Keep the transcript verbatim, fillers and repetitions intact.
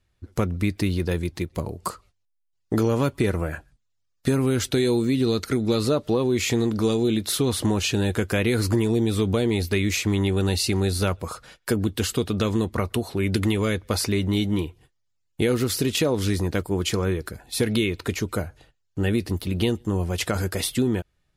Подбитый ядовитый паук. Глава первая. Первое, что я увидел, открыв глаза, плавающее над головой лицо, сморщенное как орех, с гнилыми зубами, издающими невыносимый запах, как будто что-то давно протухло и догнивает последние дни. Я уже встречал в жизни такого человека, Сергея Ткачука, на вид интеллигентного, в очках и костюме,